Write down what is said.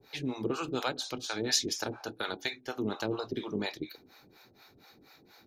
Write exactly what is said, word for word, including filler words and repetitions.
Existeixen nombrosos debats per saber si es tracta en efecte d'una taula trigonomètrica.